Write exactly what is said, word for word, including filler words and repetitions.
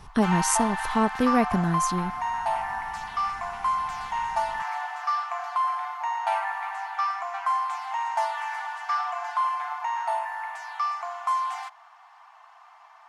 I myself hardly recognize you.